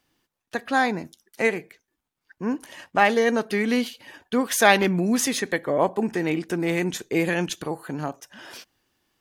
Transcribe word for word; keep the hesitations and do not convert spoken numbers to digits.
Der Kleine, Erik. Hm? Weil er natürlich durch seine musische Begabung den Eltern eher entsprochen hat.